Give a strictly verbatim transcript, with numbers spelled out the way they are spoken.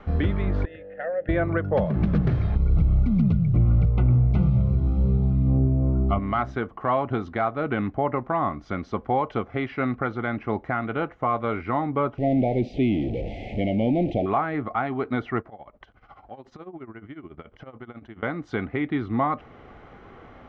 B B C Caribbean Report. A massive crowd has gathered in Port-au-Prince in support of Haitian presidential candidate Father Jean-Bertrand Aristide. In a moment, a live eyewitness report. Also, we review the turbulent events in Haiti's March.